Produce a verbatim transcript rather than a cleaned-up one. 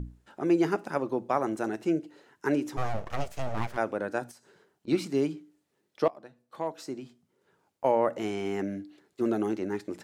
I mean, you have to have a good balance, and I think any time, any team I've had, whether that's U C D, Drogheda, Cork City, or um, the under nineteen national